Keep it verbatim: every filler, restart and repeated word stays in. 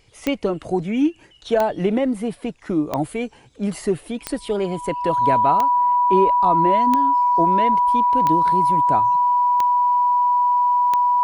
C'est un produit qui a les mêmes effets qu'eux. En fait, il se fixe sur les récepteurs GABA et amène au même type de résultat.